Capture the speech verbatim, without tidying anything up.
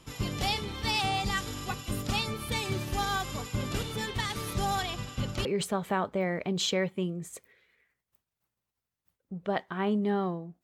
che ben ve l'acqua, che spense il fuoco, che brucia il bastone. Put yourself out there and share things. But I know